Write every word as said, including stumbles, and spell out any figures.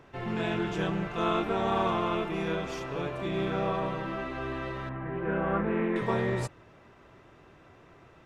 Meldžiam tave viešpatie, žemėj vaisių.